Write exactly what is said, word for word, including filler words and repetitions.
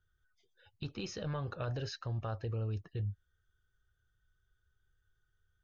It is among others compatible with ed.